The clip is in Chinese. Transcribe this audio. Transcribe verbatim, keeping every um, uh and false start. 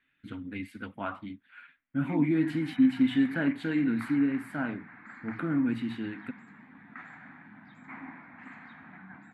这种类似的话题。然后约基奇其实在这一轮系列赛，我个人认为其实跟